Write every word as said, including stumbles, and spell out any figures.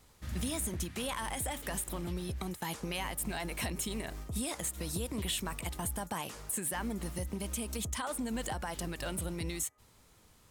Wir sind die B A S F-Gastronomie und weit mehr als nur eine Kantine. Hier ist für jeden Geschmack etwas dabei. Zusammen bewirten wir täglich tausende Mitarbeiter mit unseren Menüs.